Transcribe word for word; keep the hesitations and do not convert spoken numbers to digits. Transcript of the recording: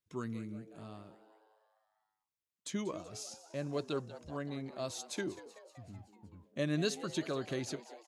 bringing uh, to us and what they're bringing us to. And in this particular case, it,